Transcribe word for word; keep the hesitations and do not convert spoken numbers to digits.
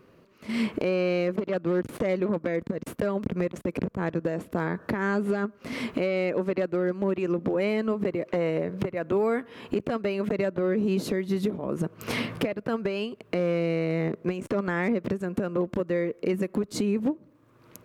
É, vereador Célio Roberto Aristão, primeiro secretário desta casa, é, o vereador Murilo Bueno, vere, é, vereador, e também o vereador Richard de Rosa. Quero também é, mencionar, representando o Poder Executivo,